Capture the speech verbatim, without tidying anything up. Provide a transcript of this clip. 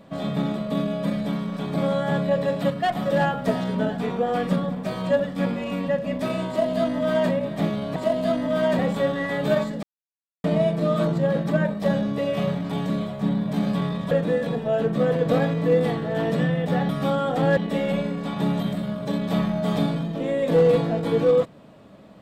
कतरा बचना दीवानों जब कभी लगे पीछे तुम्हारे तुम्हारे से मैं बस को चल कर चलते दिन हर पल बनते हैं नए लम्हा हटे ये खतरों